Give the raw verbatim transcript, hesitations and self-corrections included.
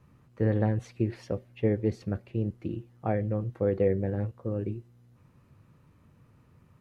The landscapes of Jervis McEntee are known for their melancholy.